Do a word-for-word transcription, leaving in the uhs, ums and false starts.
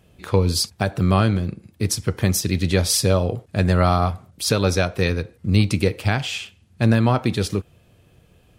because at the moment it's a propensity to just sell, and there are sellers out there that need to get cash, and they might be just looking